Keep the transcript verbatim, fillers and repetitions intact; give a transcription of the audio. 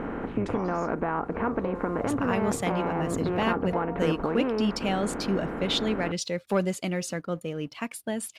You can know about a company from the internet. I will send you a message back with the quick details to officially register for this Inner Circle daily text list.